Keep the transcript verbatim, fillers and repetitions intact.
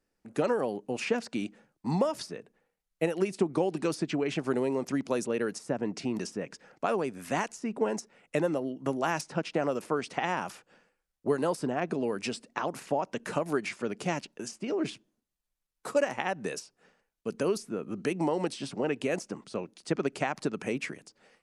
Gunnar Olszewski muffs it, and it leads to a goal-to-go situation for New England three plays later at seventeen to six. By the way, that sequence, and then the, the last touchdown of the first half, where Nelson Agholor just outfought the coverage for the catch. The Steelers could have had this, but those the, the big moments just went against them. So tip of the cap to the Patriots.